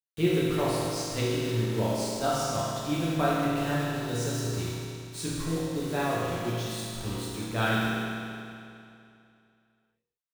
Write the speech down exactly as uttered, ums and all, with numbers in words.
Here the prophets, taken in dross, does not, even by mechanical necessity, support the value which is supposed to guide them.